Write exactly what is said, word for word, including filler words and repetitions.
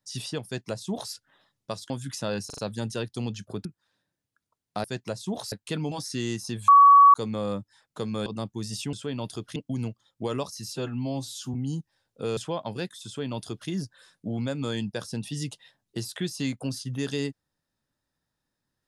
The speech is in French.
identifier en fait la source, parce qu'on vu que ça, ça vient directement du proton. En fait, la source, à quel moment c'est, c'est vu comme, euh, comme euh, d'imposition, soit une entreprise ou non, ou alors c'est seulement soumis, euh, soit en vrai que ce soit une entreprise ou même euh, une personne physique. Est-ce que c'est considéré